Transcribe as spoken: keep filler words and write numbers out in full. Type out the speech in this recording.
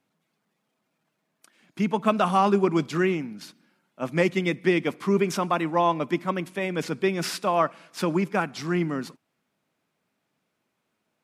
People come to Hollywood with dreams of making it big, of proving somebody wrong, of becoming famous, of being a star. So we've got dreamers